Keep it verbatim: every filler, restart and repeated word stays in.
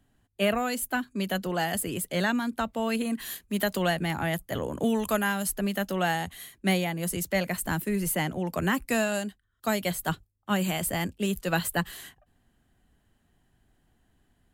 eroista, mitä tulee siis elämäntapoihin, mitä tulee meidän ajatteluun ulkonäöstä, mitä tulee meidän jo siis pelkästään fyysiseen ulkonäköön, kaikesta aiheeseen liittyvästä.